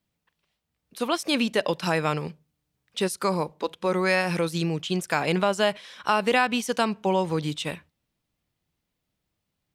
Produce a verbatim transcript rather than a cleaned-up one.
Co vlastně víte o Tchaj-wanu? Česko ho podporuje, hrozí mu čínská invaze a vyrábí se tam polovodiče.